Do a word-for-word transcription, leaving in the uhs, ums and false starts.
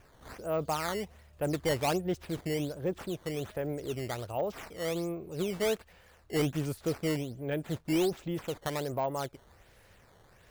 Bahn, damit der Sand nicht zwischen den Ritzen von den Stämmen eben dann raus ähm, rieselt. Und dieses, das nennt sich Bioflies, das kann man im Baumarkt